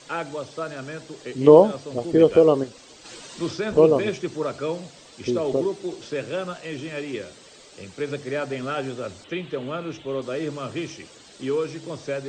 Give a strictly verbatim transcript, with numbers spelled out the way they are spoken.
água, saneamento e no, iluminação pública. Solamente. No centro solamente. deste furacão está sí, o Grupo Serrana Engenharia, empresa criada em Lages há trinta e um anos por Odair Manriche, e hoje concede